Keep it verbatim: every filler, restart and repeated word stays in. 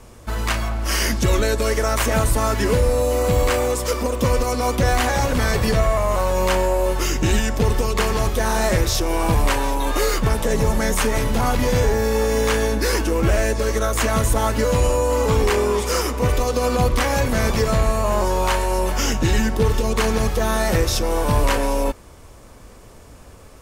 Yo le doy gracias a Dios por todo lo que Él me dio y por todo lo que ha hecho para que yo me sienta bien. Yo le doy gracias a Dios por todo lo que Él me dio y por todo lo que ha hecho.